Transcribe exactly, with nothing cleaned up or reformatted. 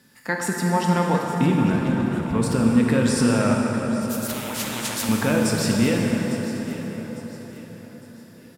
Как с этим можно работать? Именно. Просто, мне кажется, смыкаются в себе.